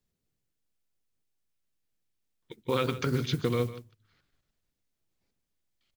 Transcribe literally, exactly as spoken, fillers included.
ولا تاكل شوكولاتة.